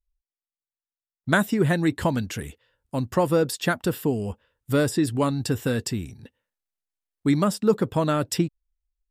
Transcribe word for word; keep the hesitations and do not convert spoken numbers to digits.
Matthew Henry Commentary on Proverbs chapter four, verses one to thirteen. We must look upon our teachers